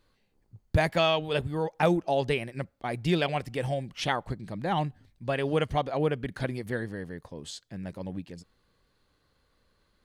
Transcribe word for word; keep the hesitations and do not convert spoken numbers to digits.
Becca, like we were out all day, and, and ideally I wanted to get home, shower quick, and come down. But it would have probably I would have been cutting it very, very, very close, and like on the weekends.